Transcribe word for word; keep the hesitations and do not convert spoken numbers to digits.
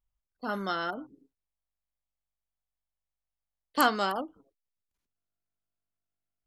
Tamam. Tamam.